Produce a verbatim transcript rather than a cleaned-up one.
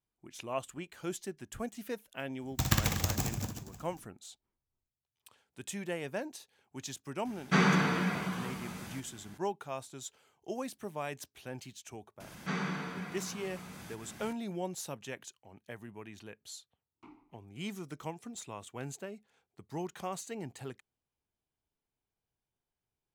which last week hosted the twenty-fifth Annual Primetime in Ottawa Conference. The two-day event, which is predominantly attended by Canadian producers and broadcasters, always provides plenty to talk about. But this year, there was only one subject on everybody's lips. On the eve of the conference last Wednesday, the Broadcasting and Tele